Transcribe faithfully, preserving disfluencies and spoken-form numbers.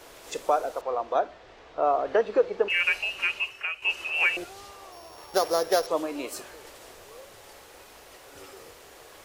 cepat ataupun lambat. Uh, dan juga kita dah belajar selama ini.